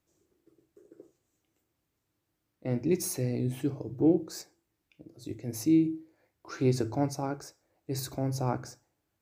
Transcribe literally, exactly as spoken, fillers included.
And let's say sur box, as you can see, create a contact. This contact